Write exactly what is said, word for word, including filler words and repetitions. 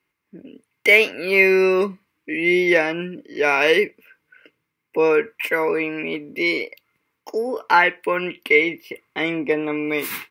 Thank you, Rian Giải, for showing me the cool iPhone case I'm gonna make.